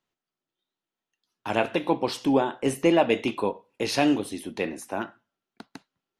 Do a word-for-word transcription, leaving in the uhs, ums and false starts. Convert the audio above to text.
Ararteko postua ez dela betiko esango zizuten, ezta?